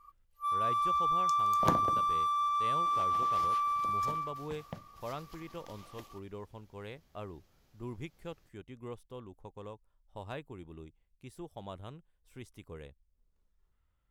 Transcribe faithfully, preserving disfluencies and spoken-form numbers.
ৰাজ্যসভাৰ সাংসদ হিচাপে তেওঁৰ কাৰ্যকালত মোহন বাবুৱে খৰাং পীড়িত অঞ্চল পৰিদৰ্শন কৰে আৰু দুৰ্ভিক্ষত ক্ষতিগ্ৰস্ত লোকসকলক সহায় কৰিবলৈ কিছু সমাধান সৃষ্টি কৰে।